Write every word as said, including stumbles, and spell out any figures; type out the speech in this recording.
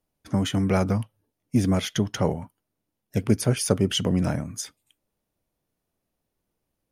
Uśmiechnął się blado i zmarszczył czoło, jakby coś sobie przypominając.